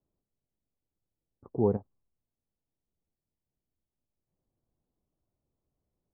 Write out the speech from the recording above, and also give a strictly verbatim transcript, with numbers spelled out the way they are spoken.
A cuore.